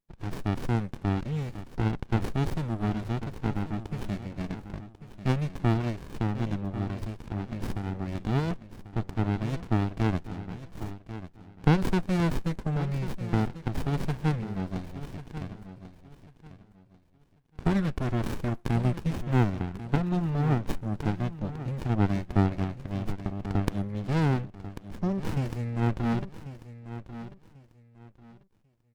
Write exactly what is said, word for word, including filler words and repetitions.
اساساً تاریخ بر اساس مبارزات تروریستی شکل گرفتند، یعنی تاریخ شامل مبارزه فردی سرمایه‌دار و طبقه کارگر بود. فلسفه اصلی کمونیسم بر اساس همین نظریه شکل گرفت. غیر پرستی و پولیتیک ندارند، اما مارکس معتقد بود این طبقه کارگر که به کارگر میگن چون چیزی ندارد